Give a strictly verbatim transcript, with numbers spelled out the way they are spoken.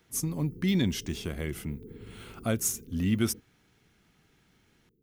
und Bienenstiche helfen. Als Liebes